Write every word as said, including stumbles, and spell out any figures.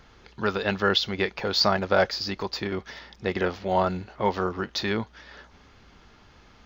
or the inverse, we get cosine of x is equal to negative one over root two.